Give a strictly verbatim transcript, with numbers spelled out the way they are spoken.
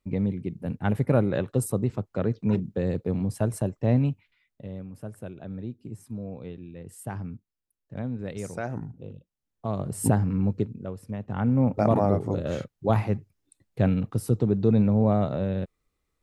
جميل جدا. على فكرة ال- القصة دي فكرتني ب- بمسلسل تاني، آه، مسلسل أمريكي اسمه السهم. تمام، ذا ايرو. السهم. اه آه، السهم، ممكن لو سمعت عنه لا، ما برضو. آه، اعرفوش. واحد كان قصته بتدور ان هو